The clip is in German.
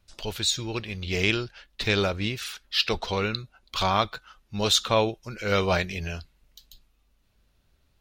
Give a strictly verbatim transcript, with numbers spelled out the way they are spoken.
Professuren in Yale, Tel Aviv, Stockholm, Prag, Moskau und Irvine inne.